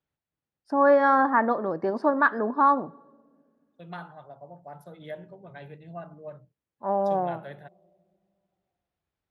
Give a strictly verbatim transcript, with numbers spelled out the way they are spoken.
Xôi, ơ, Hà Nội nổi tiếng xôi mặn, đúng không? Xôi mặn hoặc là có một quán xôi Yến cũng ở ngay Nguyễn Như Huân luôn. Chung là Ồ. tới th